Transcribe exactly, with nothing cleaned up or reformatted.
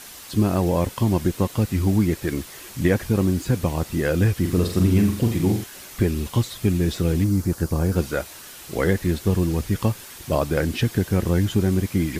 أسماء وأرقام بطاقات هوية لأكثر من سبعة آلاف فلسطيني قتلوا في القصف الإسرائيلي في قطاع غزة. ويأتي إصدار الوثيقة بعد أن شكك الرئيس الأمريكي